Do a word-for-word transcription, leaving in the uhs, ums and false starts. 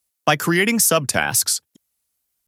By creating subtasks,